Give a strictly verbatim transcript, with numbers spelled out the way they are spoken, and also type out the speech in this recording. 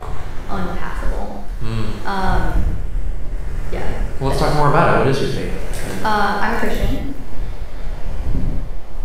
unpassable. Mm. Um, yeah. Well, let's talk more about it. What is your faith? Uh, I'm Christian.